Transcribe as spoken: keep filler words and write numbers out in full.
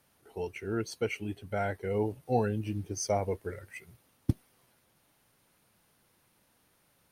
Agriculture, especially tobacco, orange and cassava production.